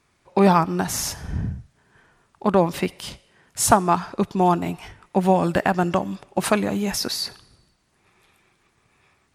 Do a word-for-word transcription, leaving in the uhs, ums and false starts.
och Johannes. Och de fick samma uppmaning och valde även dem att följa Jesus.